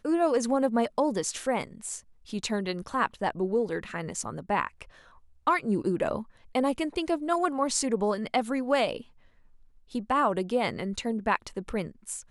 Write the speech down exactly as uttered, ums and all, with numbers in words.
Udo is one of my oldest friends. He turned and clapped that bewildered highness on the back. Aren't you, Udo? And I can think of no one more suitable in every way. He bowed again and turned back to the prince.